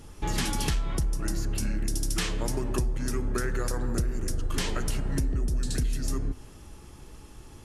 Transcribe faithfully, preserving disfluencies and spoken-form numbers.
Let's get it. I'ma go get a bag, I done made it. I keep Nina with me, she's a